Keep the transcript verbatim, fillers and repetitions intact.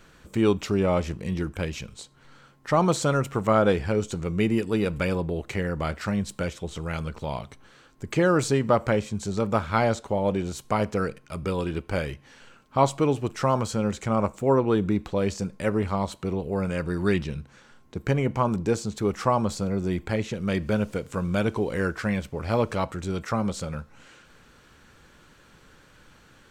field triage of injured patients. Trauma centers provide a host of immediately available care by trained specialists around the clock. The care received by patients is of the highest quality despite their ability to pay. Hospitals with trauma centers cannot affordably be placed in every hospital or in every region. Depending upon the distance to a trauma center, the patient may benefit from medical air transport helicopter to the trauma center.